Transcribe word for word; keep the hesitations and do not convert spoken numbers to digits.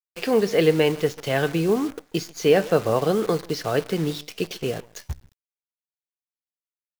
Die Entdeckung des Elementes Terbium ist sehr verworren und bis heute nicht geklärt.